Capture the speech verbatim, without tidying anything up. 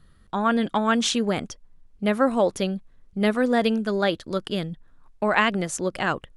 On and on she went, never halting, never letting the light look in, or Agnes look out.